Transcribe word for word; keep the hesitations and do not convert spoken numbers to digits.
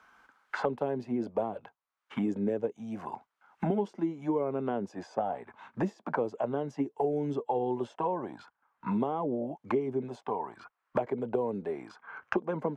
Sometimes he is bad. He is never evil. Mostly you are on Anansi's side. This is because Anansi owns all the stories. Mawu gave him the stories, back in the Dawn days, took them from